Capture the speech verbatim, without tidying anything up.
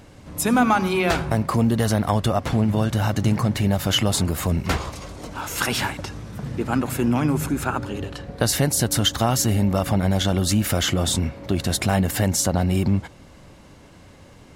Zimmermann hier. Ein Kunde, der sein Auto abholen wollte, hatte den Container verschlossen gefunden. Frechheit. Wir waren doch für neun Uhr früh verabredet. Das Fenster zur Straße hin war von einer Jalousie verschlossen. Durch das kleine Fenster daneben